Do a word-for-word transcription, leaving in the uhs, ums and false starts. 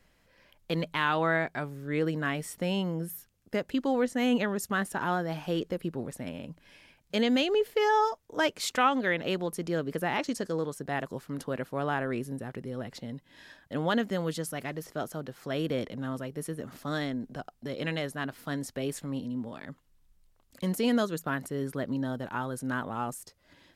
an hour of really nice things that people were saying in response to all of the hate that people were saying. And it made me feel like stronger and able to deal, because I actually took a little sabbatical from Twitter for a lot of reasons after the election. And one of them was just like, I just felt so deflated. And I was like, this isn't fun. The, the internet is not a fun space for me anymore. And seeing those responses let me know that all is not lost,